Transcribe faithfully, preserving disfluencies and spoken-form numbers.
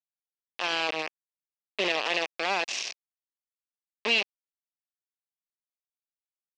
Um, you know, I know for us, we